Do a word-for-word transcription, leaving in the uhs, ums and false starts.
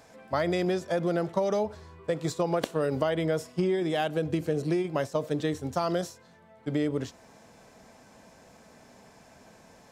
My name is Edwin M. Cotto. Thank you so much for inviting us here, the Advent Defense League, myself and Jason Thomas, to be able to